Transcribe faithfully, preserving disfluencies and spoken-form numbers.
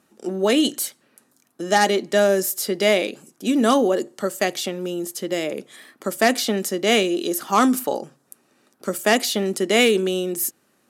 weight that it does today. You know what perfection means today. Perfection today is harmful. Perfection today means